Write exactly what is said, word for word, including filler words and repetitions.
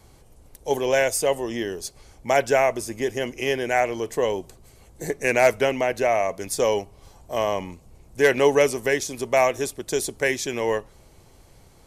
over the last several years. My job is to get him in and out of Latrobe, and I've done my job. And so um, there are no reservations about his participation or